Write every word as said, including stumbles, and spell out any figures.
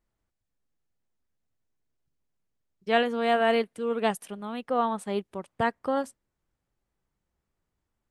Ya les voy a dar el tour gastronómico. Vamos a ir por tacos.